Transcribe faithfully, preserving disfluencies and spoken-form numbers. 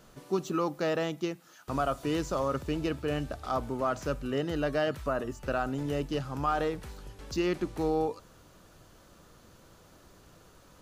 कुछ लोग कह रहे हैं कि हमारा फेस और फिंगरप्रिंट अब व्हाट्सएप लेने लगा है, पर इस तरह नहीं है कि हमारे चैट को